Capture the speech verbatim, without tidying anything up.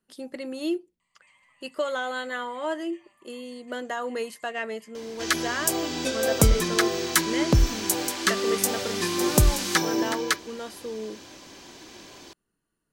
que imprimir e colar lá na ordem e mandar o meio de pagamento no WhatsApp, mandar para a pessoa, né, que está começando a produção, mandar o, o nosso